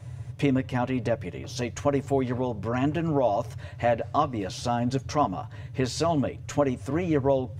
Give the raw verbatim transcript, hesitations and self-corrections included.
Pima County deputies say twenty-four-year-old Brandon Roth had obvious signs of trauma. His cellmate, twenty-three-year-old